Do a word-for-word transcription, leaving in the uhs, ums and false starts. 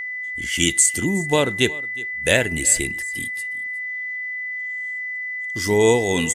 Жетістіру бар деп бәріне сендік дейді. Жоқ, оны